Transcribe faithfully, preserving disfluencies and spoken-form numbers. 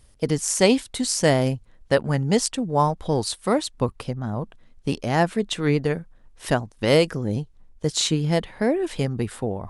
It is safe to say that when Mister Walpole's first book came out, the average reader felt vaguely that she had heard of him before.